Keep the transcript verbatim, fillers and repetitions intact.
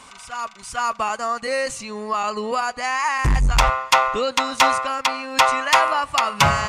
Um sabadão desse, uma lua dessa, todos os caminhos te levam à favela.